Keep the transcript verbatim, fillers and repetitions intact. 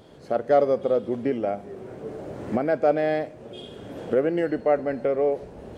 ಸರ್ಕಾರದ ಹತ್ರ ದುಡ್ಡಿಲ್ಲ. ಮೊನ್ನೆ ತಾನೇ ರೆವಿನ್ಯೂ ಡಿಪಾರ್ಟ್ಮೆಂಟರು